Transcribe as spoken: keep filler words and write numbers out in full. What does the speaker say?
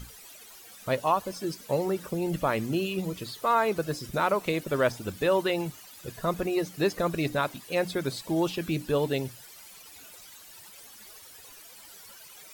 My office is only cleaned by me, which is fine, but this is not okay for the rest of the building. The company is, this company is not the answer. The school should be building